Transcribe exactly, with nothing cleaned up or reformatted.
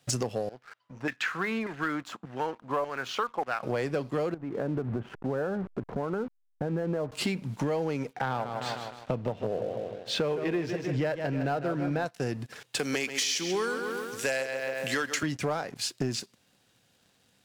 of the hole. The tree roots won't grow in a circle that way. They'll grow to the end of the square, the corner, and then they'll keep growing out of the hole. So it is yet another method to make sure that your tree thrives, is